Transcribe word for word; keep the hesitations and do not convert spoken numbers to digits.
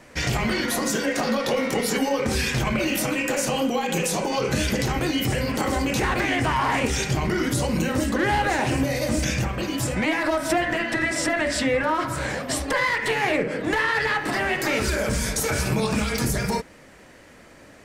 Can't believe some selector got on pussy wood. Can't believe some liquor sound boy get some old. Can't believe emperor me can't believe I. Can't believe some near me grave. Me I go send them to the cemetery, you know. Starkey, now not play with me.